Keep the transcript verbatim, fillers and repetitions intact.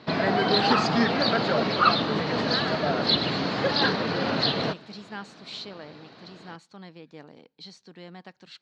Někteří z nás tušili, někteří z nás to nevěděli, že studujeme tak trošku